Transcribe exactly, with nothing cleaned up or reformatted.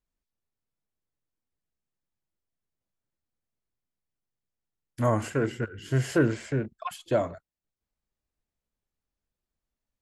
哦，是是是是是，都是这样的。